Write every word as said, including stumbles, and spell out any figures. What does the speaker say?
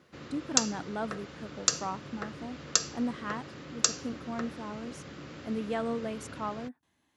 Do put on that lovely purple frock, Martha, and the hat with the pink cornflowers, and the yellow lace collar.